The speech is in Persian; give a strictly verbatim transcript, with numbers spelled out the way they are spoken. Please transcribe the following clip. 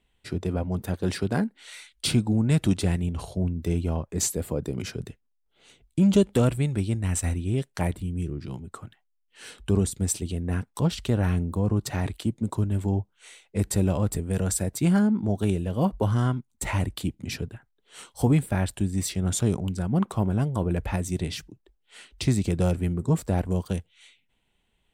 شده و منتقل شدن چگونه تو جنین خونده یا استفاده می شده. اینجا داروین به یه نظریه قدیمی رجوع میکنه. درست مثل یه نقاش که رنگا رو ترکیب میکنه و اطلاعات وراثتی هم موقع لقاح با هم ترکیب میشدن. خب این فرض تو زیست شناسای اون زمان کاملا قابل پذیرش بود. چیزی که داروین میگفت در واقع